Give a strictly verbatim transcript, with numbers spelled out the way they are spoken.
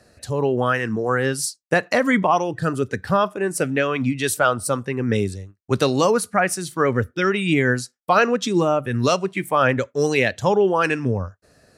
Total Wine and More is that every bottle comes with the confidence of knowing you just found something amazing. With the lowest prices for over thirty years, find what you love and love what you find only at Total Wine and More.